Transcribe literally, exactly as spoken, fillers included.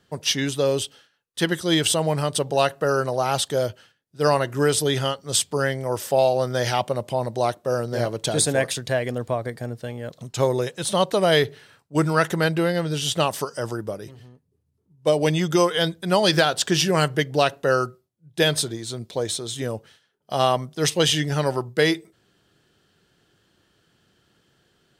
don't choose those. Typically, if someone hunts a black bear in Alaska, they're on a grizzly hunt in the spring or fall, and they happen upon a black bear and they yeah, have a tag. Just an extra tag in their pocket kind of thing, yeah. Totally. It's not that I wouldn't recommend doing them. They're just not for everybody. Mm-hmm. But when you go, and, and not only that, it's because you don't have big black bear densities in places. You know, um, there's places you can hunt over bait.